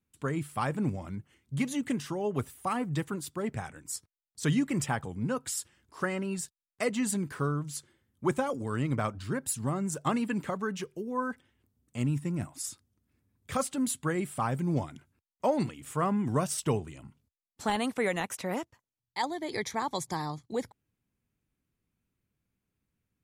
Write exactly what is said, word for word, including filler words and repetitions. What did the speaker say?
Spray five in one gives you control with five different spray patterns, so you can tackle nooks, crannies, edges, and curves without worrying about drips, runs, uneven coverage, or anything else. Custom Spray five in one, only from Rust-Oleum. Planning for your next trip? Elevate your travel style with